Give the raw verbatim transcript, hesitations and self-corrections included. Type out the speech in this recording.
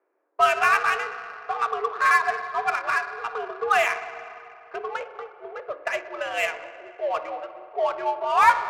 เปิดร้านมาเนี่ยต้องรับมือลูกค้าเลยต้องมาหลังร้านรับมือมึงด้วยอ่ะคือมึงไม่มึงไม่สนใจกูเลยอ่ะกูโกรธอยู่กูโกรธอยู่บอส